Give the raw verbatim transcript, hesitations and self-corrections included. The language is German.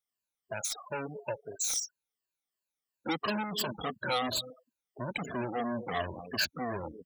Das Homeoffice. Willkommen zum Podcast Gute Führung braucht Gespür.